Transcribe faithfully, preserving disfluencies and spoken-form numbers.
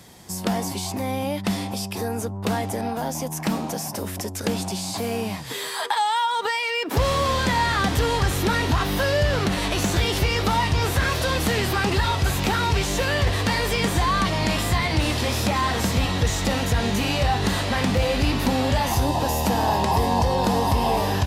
Ich weiß wie Schnee, ich grinse breit, denn was jetzt kommt, das duftet richtig schön. Oh Baby Puder, du bist mein Parfüm. Ich riech wie Wolken, sanft und süß, man glaubt es kaum, wie schön. Wenn sie sagen, ich sei niedlich, ja, das liegt bestimmt an dir. Mein Baby Puder, Superstar, Windelrevier.